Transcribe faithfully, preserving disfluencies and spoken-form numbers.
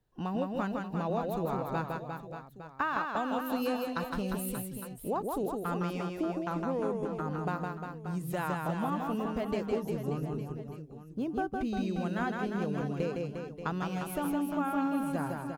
ma ho kwan ma wɔto aba a ɔno so yɛ akensi wɔto amenko ahorow amba yiza ɔmanfo no pɛ dɛ odi wɔn nyimpa pii wɔn adwene yɛ wɔn dɛ amanyasɛm nkwa za